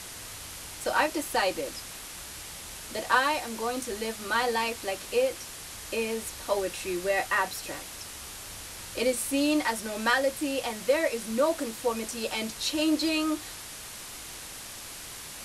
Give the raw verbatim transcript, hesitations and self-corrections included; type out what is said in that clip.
So I've decided that I am going to live my life like it is poetry, where abstract. It is seen as normality and there is no conformity, and changing